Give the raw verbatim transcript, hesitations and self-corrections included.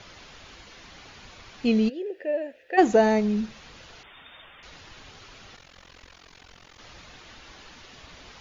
Ильинка в Казани.